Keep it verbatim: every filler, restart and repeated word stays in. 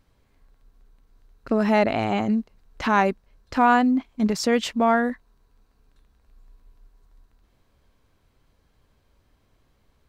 go ahead and type ton in the search bar.